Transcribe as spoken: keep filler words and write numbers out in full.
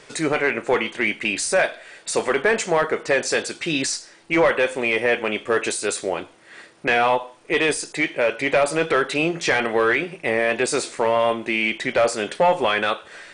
two hundred forty-three piece set. So for the benchmark of ten cents a piece, you are definitely ahead when you purchase this one. Now, it is two, uh, two thousand thirteen, January, and this is from the two thousand twelve lineup.